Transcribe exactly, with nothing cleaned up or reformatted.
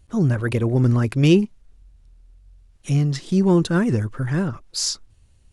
He'll never get a woman like me. And he won't either, perhaps.